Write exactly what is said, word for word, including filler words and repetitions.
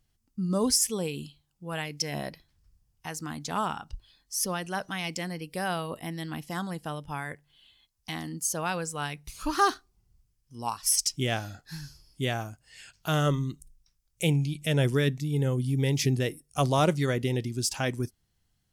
mostly what I did as my job. So I'd let my identity go, and then my family fell apart. And so I was like, lost. Yeah. Yeah. Um, and, and I read, you know, you mentioned that a lot of your identity was tied with